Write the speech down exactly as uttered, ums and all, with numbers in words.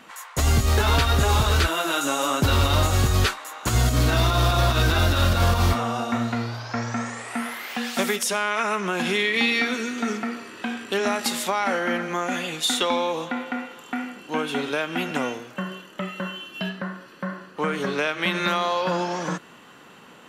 Every time I hear you, it lights a fire in my soul. Will you let me know? Will you let me know?